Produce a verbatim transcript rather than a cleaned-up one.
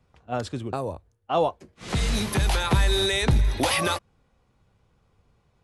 اه اش كتقول؟ اوا اوا انت معلم وحنا